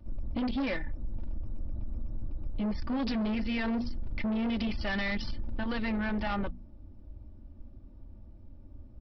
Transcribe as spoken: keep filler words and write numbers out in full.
and here. In school gymnasiums, community centers, the living room down the